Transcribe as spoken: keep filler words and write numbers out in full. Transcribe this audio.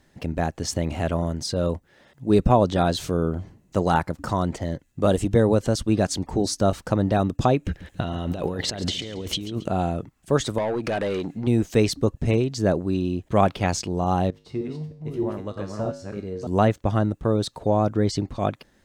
combat this thing head on. So we apologize for the lack of content, but if you bear with us, we got some cool stuff coming down the pipe um, that we're excited to share with you. Uh, first of all, we got a new Facebook page that we broadcast live to. If you want to look us up, it is Life Behind the Pros Quad Racing Podcast.